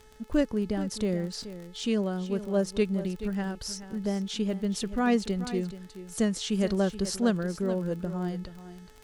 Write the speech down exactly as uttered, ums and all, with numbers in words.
Quickly downstairs, Sheila, with less dignity perhaps than she had been surprised into, since she had left a slimmer girlhood behind.